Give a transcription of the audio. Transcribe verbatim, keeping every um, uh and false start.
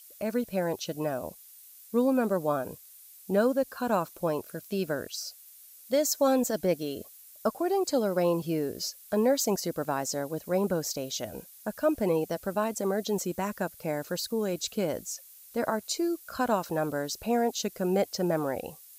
every parent should know. Rule number one, know the cutoff point for fevers. This one's a biggie. According to Lorraine Hughes, a nursing supervisor with Rainbow Station, a company that provides emergency backup care for school-age kids, there are two cutoff numbers parents should commit to memory.